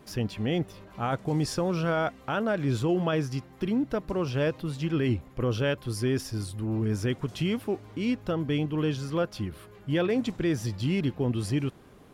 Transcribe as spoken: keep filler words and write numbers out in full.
Recentemente, a comissão já analisou mais de trinta projetos de lei, projetos esses do Executivo e também do Legislativo. E além de presidir e conduzir o